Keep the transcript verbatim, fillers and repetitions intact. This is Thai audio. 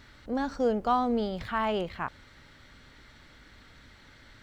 เมื่อคืนก็มีไข้ค่ะ